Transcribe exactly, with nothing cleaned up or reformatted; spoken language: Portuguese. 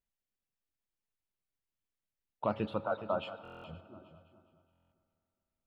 Quarteto Fantástico.